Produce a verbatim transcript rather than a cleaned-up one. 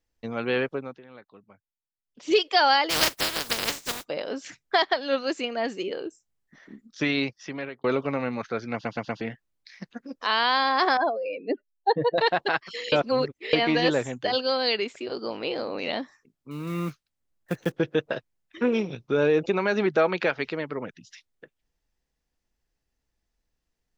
El mal bebé pues no tiene la culpa. Sí, cabal, igual todos los bebés son feos. Los recién nacidos. Sí, sí me recuerdo cuando me mostraste una fotografía. Ah, bueno. Como que ¿Qué dice la andas gente? algo agresivo conmigo, mira. Mm. Es que no me has invitado a mi café que me prometiste.